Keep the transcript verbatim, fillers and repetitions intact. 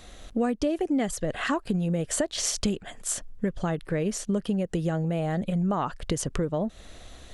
"Why, David Nesbit, how can you make such statements?" replied Grace, looking at the young man in mock disapproval.